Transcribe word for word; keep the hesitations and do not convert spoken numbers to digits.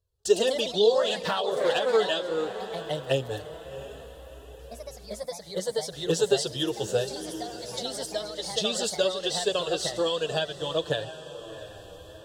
To him be glory and power forever and ever. Amen. Isn't this a beautiful, Isn't this a beautiful, Isn't this a beautiful thing? thing? Jesus doesn't just sit, Jesus on, his doesn't just sit on his throne in heaven going, okay.